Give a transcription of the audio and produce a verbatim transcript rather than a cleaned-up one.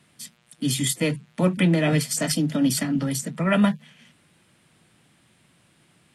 Y si usted por primera vez está sintonizando este programa,